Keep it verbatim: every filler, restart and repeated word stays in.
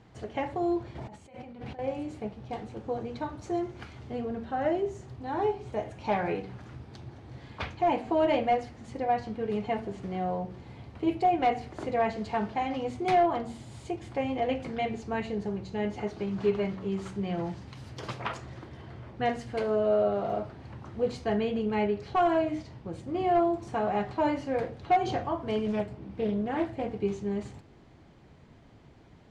So careful. A seconder, please. Thank you, Councillor Courtney Thompson. Anyone oppose? No? So that's carried. Okay, fourteen, matters for consideration, building and health is nil. fifteen, matters for consideration, town planning is nil. And sixteen, elected members' motions on which notice has been given is nil. Matters for which the meeting may be closed was nil. So our closure, closure of meeting, being no further business,